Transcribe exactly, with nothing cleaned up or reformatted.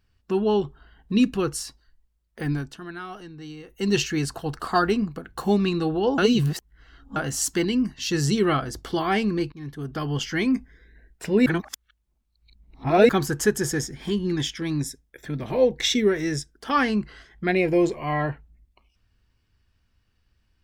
The wool niputs and the terminal in the industry is called carding, but combing the wool. Leaf uh, is spinning. Shazira is plying, making it into a double string. When it comes to tzitzis, is hanging the strings through the hole. Kshira is tying. Many of those are